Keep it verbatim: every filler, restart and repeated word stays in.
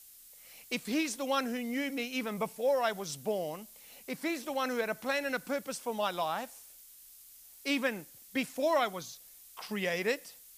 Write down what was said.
if he's the one who knew me even before I was born, if he's the one who had a plan and a purpose for my life, even before I was created,